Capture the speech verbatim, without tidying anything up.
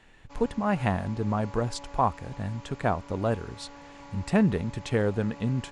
put my hand in my breast pocket and took out the letters, intending to tear them into